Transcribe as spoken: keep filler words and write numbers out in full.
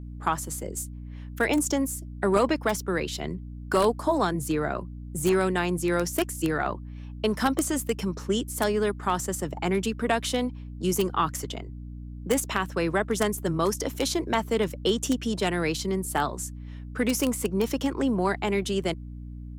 processes. For instance, aerobic respiration, Go colon zero, zero nine zero six zero, encompasses the complete cellular process of energy production using oxygen. This pathway represents the most efficient method of A T P generation in cells, producing significantly more energy than